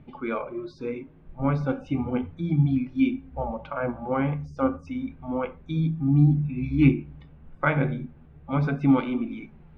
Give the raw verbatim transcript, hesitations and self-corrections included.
Creole, you say moins senti moins humilié. One more time, moins senti moins humilié. Finally, moins senti moins humilié.